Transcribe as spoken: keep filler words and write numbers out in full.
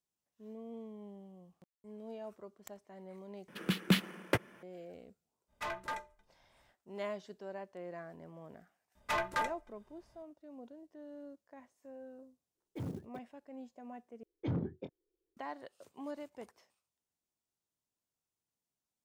Nu, nu i-au propus asta anemonei. Neajutorată era anemona. I-au propus, în primul rând, ca să mai facă niște materii. Dar, mă repet,